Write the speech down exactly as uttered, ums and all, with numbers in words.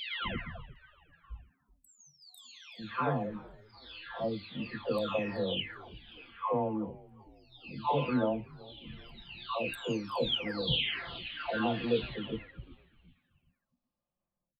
Now, as you can see, I don't know, from getting off at two, six in the morning, and that literally just